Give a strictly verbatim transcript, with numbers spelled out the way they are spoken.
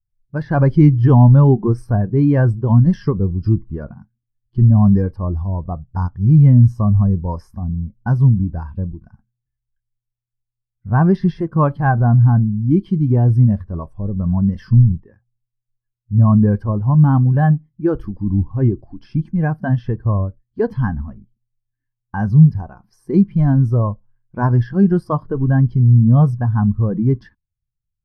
و شبکه جامع و گسترده‌ای از دانش رو به وجود بیارن که نئاندرتال‌ها و بقیه انسان‌های باستانی از اون بی بهره بودن. روش شکار کردن هم یکی دیگه از این اختلاف‌ها رو به ما نشون میده. نئاندرتال‌ها معمولاً یا تو گروه‌های کوچیک میرفتن شکار یا تنهایی. از اون طرف سیپینزا روش‌هایی رو ساخته بودن که نیاز به همکاری